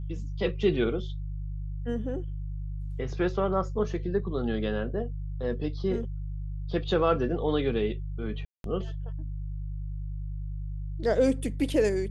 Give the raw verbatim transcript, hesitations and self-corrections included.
Biz kepçe diyoruz. Hı hı. Espressolar da aslında o şekilde kullanıyor genelde. Ee, peki Hı. kepçe var dedin, ona göre öğütüyorsunuz. Ya öğüttük, bir kere öğüttük.